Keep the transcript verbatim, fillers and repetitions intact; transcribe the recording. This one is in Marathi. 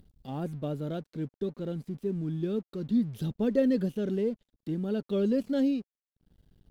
आज बाजारात क्रिप्टोकरन्सीचे मूल्य कधी झपाट्याने घसरले ते मला कळलेच नाही.